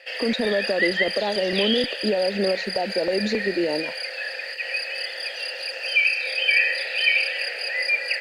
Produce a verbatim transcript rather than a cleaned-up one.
conservatoris de Praga i Munic i a les universitats de Leipzig i Viena.